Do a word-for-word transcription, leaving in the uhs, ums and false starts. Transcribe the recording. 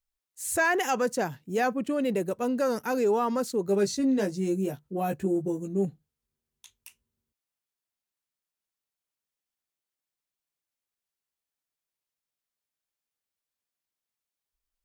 Sani Abacha ya fito ne daga ɓangaren arewa maso gabashin Najeriya, wato Borno.